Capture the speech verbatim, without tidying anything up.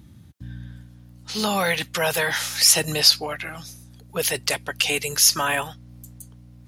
"Lord, brother," said Miss Wardle, with a deprecating smile.